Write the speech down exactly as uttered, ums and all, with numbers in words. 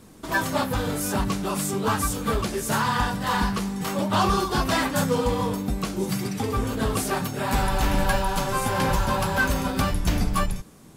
Castro avança, nosso laço não desata. Com Paulo governador, o futuro não se atrasa.